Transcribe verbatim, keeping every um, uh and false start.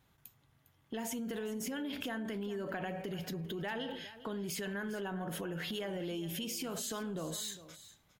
Las intervenciones que han tenido carácter estructural condicionando la morfología del edificio son dos.